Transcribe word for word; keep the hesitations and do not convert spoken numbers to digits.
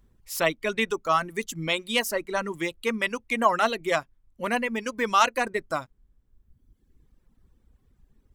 Cycle ਦੀ ਦੁਕਾਨ ਵਿੱਚ ਮਹਿੰਗੀਆਂ ਸਾਈਕਲਾਂ ਨੂੰ ਵੇਖ ਕੇ ਮੈਨੂੰ ਘਿਣਾਉਣਾ ਲੱਗਿਆ। ਉਹਨਾਂ ਨੇ ਮੈਨੂੰ ਬਿਮਾਰ ਕਰ ਦਿੱਤਾ।